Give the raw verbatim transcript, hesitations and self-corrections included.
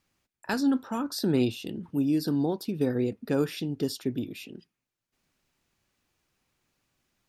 As an approximation, we use a multivariate Gaussian distribution.